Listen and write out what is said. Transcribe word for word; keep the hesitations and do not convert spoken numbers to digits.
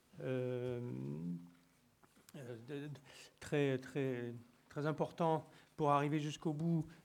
euh, euh, très, très, très important pour arriver jusqu'au bout